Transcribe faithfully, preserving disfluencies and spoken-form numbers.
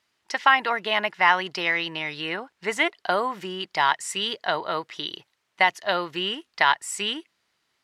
To find Organic Valley Dairy near you, visit o v dot coop. That's o v dot coop.